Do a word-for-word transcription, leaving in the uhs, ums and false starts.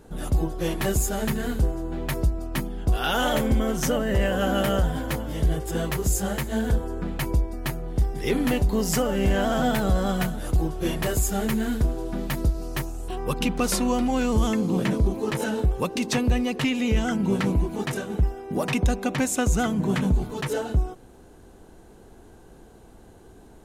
nakupenda sana. Ah, mazoea yanatabu sana, nimekuzoea, nakupenda sana. Wakipasua moyo wangu wanakukuta, wakichanganya akili yangu wanakukuta, wakitaka pesa zangu wanakukuta.